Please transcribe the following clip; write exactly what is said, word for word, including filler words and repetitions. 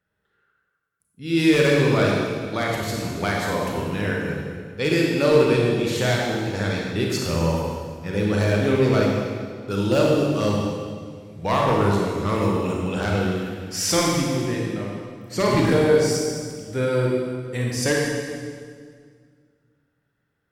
Yeah, they look like blacks were sending blacks off to America. They didn't know that they would be shackled and have their dicks cut off. And they would have, you know what I mean? Like, the level of barbarism, I don't know what how to. Some people didn't know. Some because the, in certain,